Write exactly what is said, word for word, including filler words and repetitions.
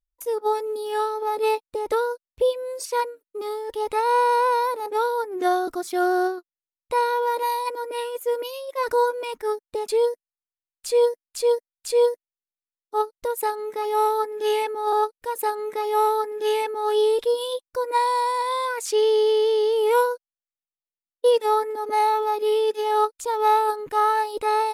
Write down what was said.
熱音に追われてドピンシャン抜けたらどんどこしょう。俵のネズミがごめくってチュチュチュチュ。お父さんが呼んでもお母さんが呼んでもいいこなしよ。井戸の周りでお茶碗書いて